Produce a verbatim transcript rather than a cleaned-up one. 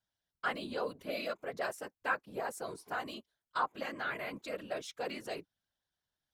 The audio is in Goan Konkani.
आणि यौधेय प्रजासत्ताक ह्या संस्थांनी आपल्या नाण्यांचेर लश्करी जैत